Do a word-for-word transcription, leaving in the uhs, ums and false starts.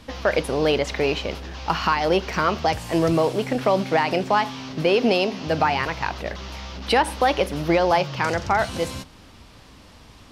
for its latest creation, a highly complex and remotely controlled dragonfly they've named the Bionocopter. Just like its real-life counterpart, this